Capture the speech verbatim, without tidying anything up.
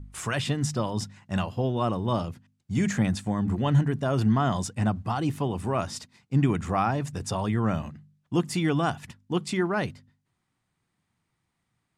fresh installs, and a whole lot of love, you transformed one hundred thousand miles and a body full of rust into a drive that's all your own. Look to your left. Look to your right.